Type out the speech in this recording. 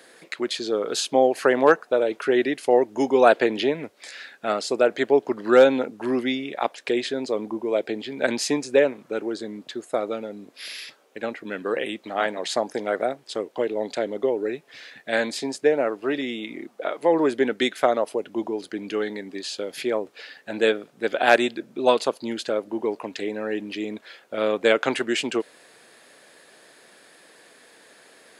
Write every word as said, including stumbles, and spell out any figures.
which is a, a small framework that I created for Google App Engine, uh, so that people could run Groovy applications on Google App Engine. And since then, that was in two thousand and I don't remember, eight, nine or something like that, so quite a long time ago already. And since then I've really, I've always been a big fan of what Google's been doing in this uh, field, and they've, they've added lots of new stuff, Google Container Engine, uh, their contribution to